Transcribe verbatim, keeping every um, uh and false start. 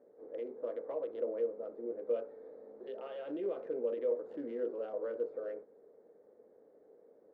Right? So I could probably get away with not doing it, but I, I knew I couldn't let it go for two years without registering.